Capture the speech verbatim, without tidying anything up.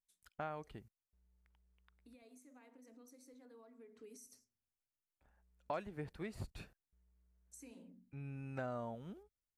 Ah, ok. E aí você vai, por exemplo, não sei se você já leu Oliver Twist. Oliver Twist? Sim. Não.